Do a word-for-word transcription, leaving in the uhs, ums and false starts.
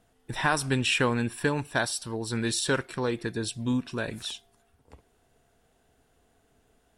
It has been shown in film festivals and is circulated as bootlegs.